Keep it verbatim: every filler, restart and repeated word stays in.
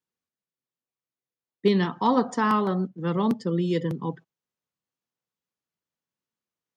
Binne alle talen werom te lieden op